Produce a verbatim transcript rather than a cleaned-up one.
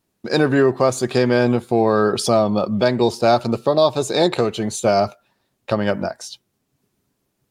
interview requests that came in for some Bengals staff in the front office and coaching staff coming up next.